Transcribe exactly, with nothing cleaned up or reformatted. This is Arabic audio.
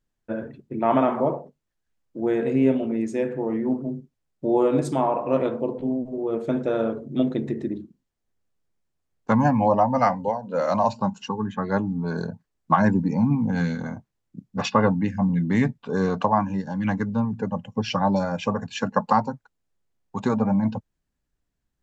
العمل عن بعد، وايه هي مميزاته وعيوبه، ونسمع رأيك برضو. فانت ممكن تبتدي. تمام. هو العمل عن بعد، انا اصلا في شغلي شغال آه، معايا في بي ان بشتغل بيها من البيت. آه، طبعا هي امنه جدا، تقدر تخش على شبكه الشركه بتاعتك وتقدر ان انت